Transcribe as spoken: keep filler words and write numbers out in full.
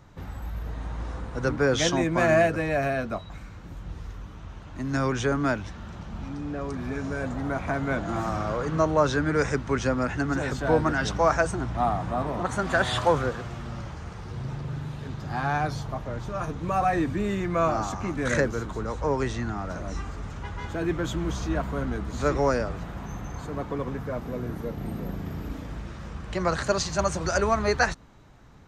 هذا باش قال لي ما هذا يا هذا إنه الجمال إنه الجمال بما حمل. اه وإن الله جميل ويحب الجمال. حنا ما نحبوه ما نعشقوه حسنا. اه ضروري خصنا نتعشقوا فيه. نتعشقوا فيه. شو واحد ما راهي بيما شو كيدير هذا؟ خيبر كولور اوريجينال هذا. شو هذه باش موشي اخويا مهدي؟ فيغويال. شو هذا كولور اللي فيها في لي زير كيما بعد اختار شي تناسق الالوان ما يطيحش.